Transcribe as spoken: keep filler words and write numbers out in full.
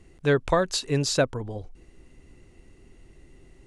Their parts inseparable.